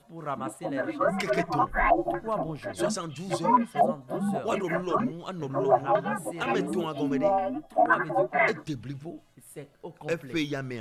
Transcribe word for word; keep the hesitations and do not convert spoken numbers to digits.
pour ramasser les richesses. Pourquoi bonjour? soixante-douze heures. soixante-douze heures. C'est au complet.